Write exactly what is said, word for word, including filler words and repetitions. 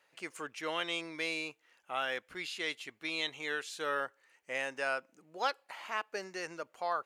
Thank you for joining me. I appreciate you being here, sir. And uh, what happened in the park